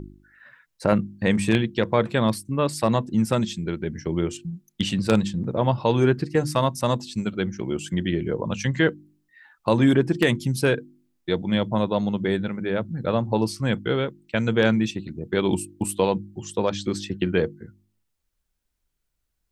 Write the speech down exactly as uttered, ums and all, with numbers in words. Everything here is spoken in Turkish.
Sen hemşirelik yaparken aslında sanat insan içindir demiş oluyorsun. İş insan içindir ama halı üretirken sanat sanat içindir demiş oluyorsun gibi geliyor bana. Çünkü halı üretirken kimse ya bunu yapan adam bunu beğenir mi diye yapmıyor. Adam halısını yapıyor ve kendi beğendiği şekilde yapıyor ya da us- ustala, ustalaştığı şekilde yapıyor.